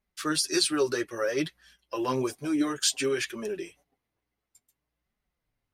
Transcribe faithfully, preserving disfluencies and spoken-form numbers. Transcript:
First Israel Day parade, along with New York's Jewish community.